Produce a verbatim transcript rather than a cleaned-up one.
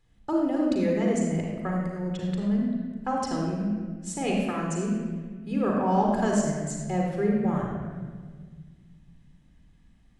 "Oh, no, dear, that isn't it," cried the old gentleman. "I'll tell you. Say, Phronsie, you are all cousins, every one."